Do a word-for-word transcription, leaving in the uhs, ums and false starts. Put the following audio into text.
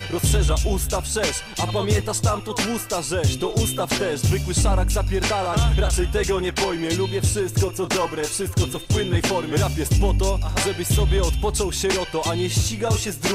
rozszerza usta wszerz. A pamiętasz tamto tłusta rzeź? To ustaw też, zwykły szarak zapierdalać raczej tego nie pojmie. Lubię wszystko co dobre, wszystko co w płynnej formie. Rap jest po to, żebyś sobie odpoczął sieroto, a nie ścigał się z drugim.